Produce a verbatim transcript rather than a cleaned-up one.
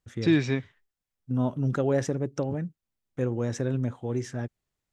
prefiero. Sí, sí. No, nunca voy a ser Beethoven, pero voy a ser el mejor Isaac